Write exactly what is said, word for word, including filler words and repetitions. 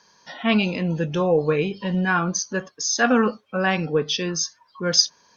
hanging in the doorway announced that several languages were spoken.